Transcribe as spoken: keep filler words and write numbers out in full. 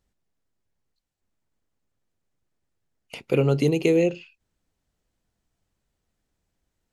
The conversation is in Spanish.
Pero no tiene que ver,